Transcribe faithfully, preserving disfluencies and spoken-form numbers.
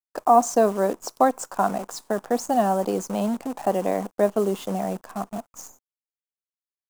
also wrote sports comics for Personality's main competitor, Revolutionary Comics.